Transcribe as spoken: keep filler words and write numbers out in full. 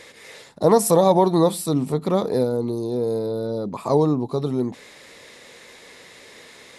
انا الصراحه برضو نفس الفكره يعني، آه، بحاول بقدر الامكان